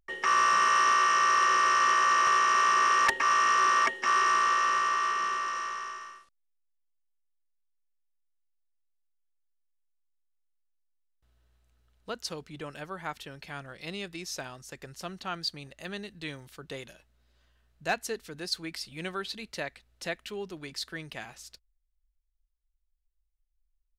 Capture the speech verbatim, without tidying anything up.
Let's hope you don't ever have to encounter any of these sounds that can sometimes mean imminent doom for data. That's it for this week's University Tech Tech Tool of the Week screencast.